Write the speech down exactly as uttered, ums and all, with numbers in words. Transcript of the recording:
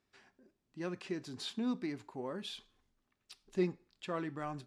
The other kids and Snoopy, of course, think Charlie Brown's